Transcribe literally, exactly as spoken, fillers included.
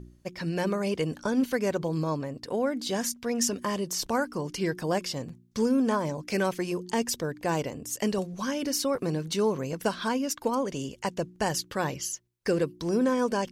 that commemorate an unforgettable moment or just bring some added sparkle to your collection, Blue Nile can offer you expert guidance and a wide assortment of jewelry of the highest quality at the best price. Go to Blue Nile dot